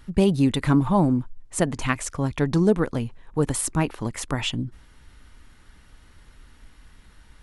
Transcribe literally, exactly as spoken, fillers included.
beg you to come home," said the tax collector deliberately, with a spiteful expression.